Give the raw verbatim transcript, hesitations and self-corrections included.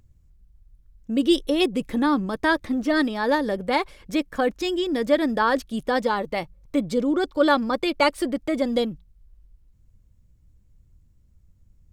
मिगी एह् दिक्खना मता खंझाने आह्‌ला लगदा ऐ जे खर्चें गी नजरअंदाज कीता जा'रदा ऐ ते जरूरत कोला मते टैक्स दित्ते जंदे न।